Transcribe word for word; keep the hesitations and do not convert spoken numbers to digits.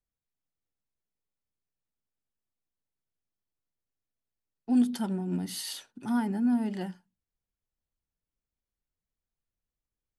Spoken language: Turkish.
Unutamamış. Aynen öyle.